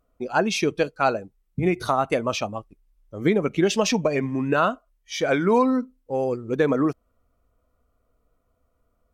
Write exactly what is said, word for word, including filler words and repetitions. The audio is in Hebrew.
נראה לי שיותר קל להם. הנה התחרתי על מה שאמרתי. אתה מבין? אבל כאילו יש משהו באמונה שעלול, או לא יודע אם עלול